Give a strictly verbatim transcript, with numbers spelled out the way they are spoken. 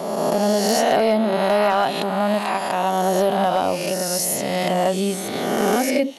يعني نضحك على مناظرنا بقى وكده، بس لذيذ. باسكت